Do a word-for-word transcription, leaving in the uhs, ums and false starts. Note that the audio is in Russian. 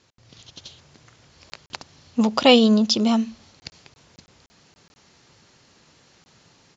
в украине тебя